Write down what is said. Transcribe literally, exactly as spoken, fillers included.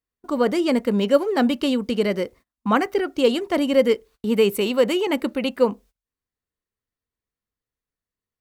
உருவாக்குவது எனக்கு மிகவும் நம்பிக்கையூட்டுகிறது, மனதிருப்தியையும் தருகிறது. இதை செய்வது எனக்கு பிடிக்கும்.